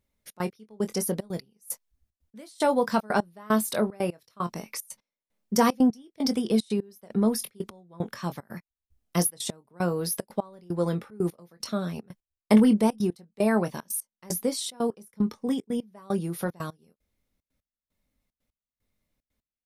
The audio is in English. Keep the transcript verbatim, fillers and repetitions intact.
by people with disabilities. This show will cover a vast array of topics, diving deep into the issues that most people won't cover. As the show grows, the quality will improve over time, and we beg you to bear with us, as this show is completely value for value.